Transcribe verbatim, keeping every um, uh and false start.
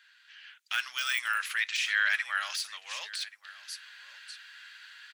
Unwilling or afraid to share anywhere else in the world?